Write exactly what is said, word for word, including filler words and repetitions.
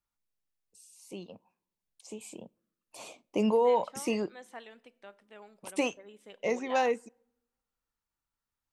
Sí, sí, sí. De Tengo, hecho, sí, me salió un TikTok de un cuervo sí, que dice eso iba a hola. decir.